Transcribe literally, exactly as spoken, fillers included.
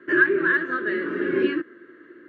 I, I love it.